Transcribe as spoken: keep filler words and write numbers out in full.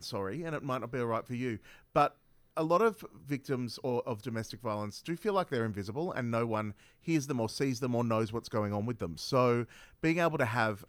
sorry, and it might not be all right for you, but a lot of victims or of domestic violence do feel like they're invisible and no one hears them or sees them or knows what's going on with them. So being able to have